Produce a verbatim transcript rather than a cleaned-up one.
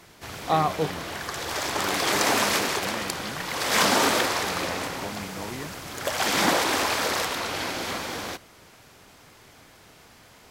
Ah, ok. Con mi novia.